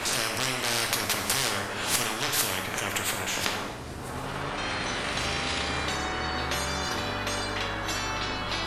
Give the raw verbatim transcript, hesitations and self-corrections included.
to bring back or compare what it looks like after finishing.